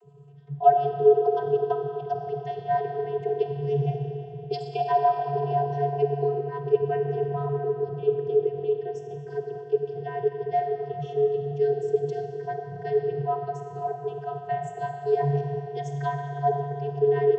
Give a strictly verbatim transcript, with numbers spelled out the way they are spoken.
और हिंदू तो अभी अपनी अपनी तैयारियों में जुटे हुए हैं। इसके अलावा दुनिया भर में कोरोना के बढ़ते मामलों को देखते हुए मेकर्स ने खतरों के खिलाड़ी इलेवन की शूटिंग जल्द से जल्द खत्म करके वापस लौटने का फैसला किया है। इस कारण खतरों के खिलाड़ी